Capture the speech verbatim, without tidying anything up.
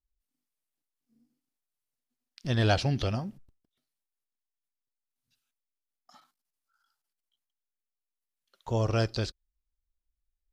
en el asunto, ¿no? Correcto, es